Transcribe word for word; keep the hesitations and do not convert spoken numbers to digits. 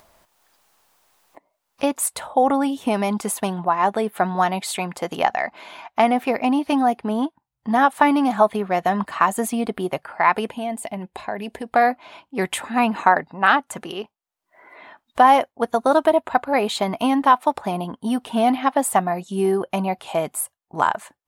It's totally human to swing wildly from one extreme to the other. And if you're anything like me, not finding a healthy rhythm causes you to be the crabby pants and party pooper you're trying hard not to be. But with a little bit of preparation and thoughtful planning, you can have a summer you and your kids love.